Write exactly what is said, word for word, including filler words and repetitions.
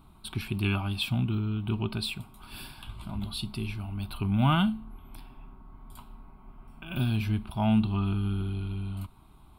parce que je fais des variations de, de rotation. En densité, je vais en mettre moins. Euh, je vais prendre... Euh,